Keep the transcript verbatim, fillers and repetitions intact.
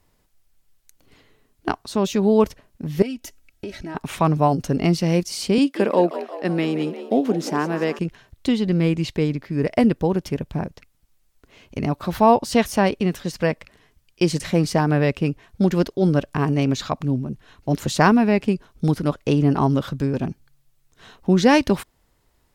Nou, zoals je hoort, weet Igna van Wanten. En ze heeft zeker ook een mening over de samenwerking tussen de medisch pedicure en de podotherapeut. In elk geval, zegt zij in het gesprek, is het geen samenwerking, moeten we het onderaannemerschap noemen. Want voor samenwerking moet er nog een en ander gebeuren. Hoe zij toch